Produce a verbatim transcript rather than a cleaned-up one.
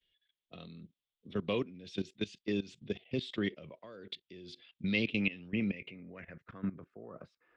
um, verboten. This is this is the history of art, is making and remaking what have come before us.